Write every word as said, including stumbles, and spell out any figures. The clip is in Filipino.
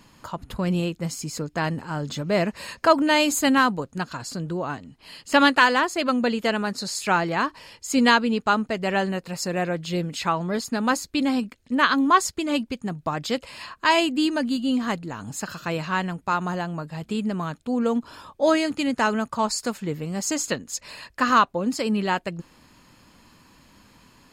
COP twenty-eight na si Sultan Al-Jaber kaugnay sa nabot na kasunduan. Samantala, sa ibang balita naman sa Australia, sinabi ni P A M Federal na Tresorero Jim Chalmers na, mas pinahig, na ang mas pinahigpit na budget ay di magiging hadlang sa kakayahan ng pamahalang maghatid ng mga tulong o yung tinatawag na cost of living assistance. Kahapon sa inilatag